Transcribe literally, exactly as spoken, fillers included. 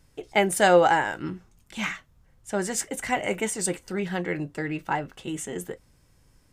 And so, um, yeah. So it's just, it's kind of, I guess there's like three hundred thirty-five cases that